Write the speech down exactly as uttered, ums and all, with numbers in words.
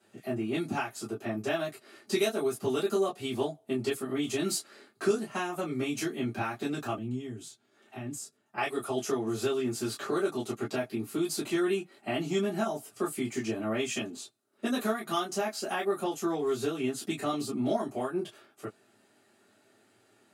and the impacts of the pandemic, together with political upheaval in different regions, could have a major impact in the coming years. Hence, agricultural resilience is critical to protecting food security and human health for future generations. In the current context, agricultural resilience becomes more important for